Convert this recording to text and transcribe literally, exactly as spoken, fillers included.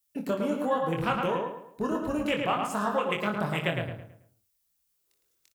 ᱠᱟᱹᱢᱤᱭᱟᱹ ᱠᱚᱣᱟᱜ ᱵᱮᱵᱷᱟᱨ ᱫᱚ ᱯᱩᱨᱟᱹᱯᱩᱨᱤ ᱜᱮ ᱵᱟᱝ ᱥᱟᱦᱟᱵᱚᱜ ᱞᱮᱠᱟᱱ ᱛᱟᱦᱮᱸ ᱠᱟᱱᱟ।